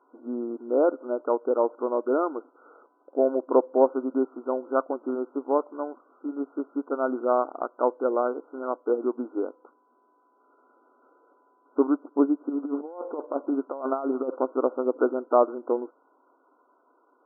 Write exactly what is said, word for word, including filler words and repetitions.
de mérito, né, que é alterar os cronogramas, como proposta de decisão já contida nesse voto, não se necessita analisar a cautelar e assim ela perde objeto. Sobre o dispositivo de voto, a partir de tal análise das considerações apresentadas então no